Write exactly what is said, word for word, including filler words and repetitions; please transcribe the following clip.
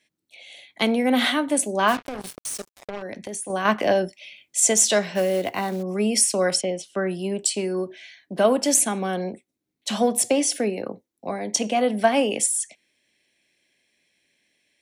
And you're going to have this lack of support, this lack of sisterhood and resources for you to go to someone to hold space for you or to get advice.